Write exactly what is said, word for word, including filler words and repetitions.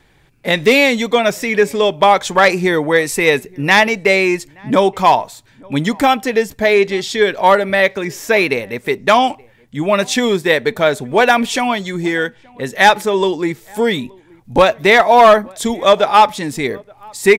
And then you're going to see this little box right here where it says ninety days, no cost. When you come to this page, it should automatically say that. If it don't, you want to choose that, because what I'm showing you here is absolutely free. But there are two other options here.